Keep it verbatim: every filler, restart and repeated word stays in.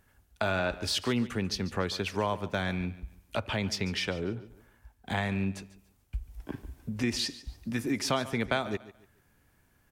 uh, the screen printing process rather than a painting show. And this, the exciting thing about this,